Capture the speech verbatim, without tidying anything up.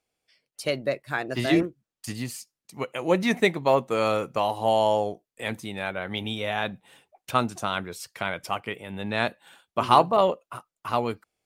tidbit kind of did thing. You, did you? What, what did you think about the the Hall empty net? I mean, he had tons of time just to kind of tuck it in the net, but mm-hmm. how about how it